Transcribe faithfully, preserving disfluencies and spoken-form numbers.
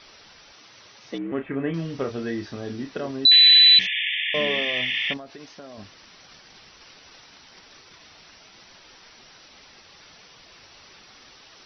Sem motivo nenhum pra fazer isso, né? Literalmente chamar atenção.